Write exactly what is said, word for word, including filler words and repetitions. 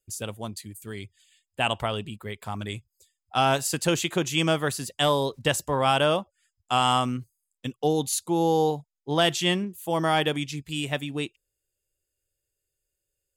instead of one, two, three. That'll probably be great comedy. Uh, Satoshi Kojima versus El Desperado. Um, an old school legend, former I W G P heavyweight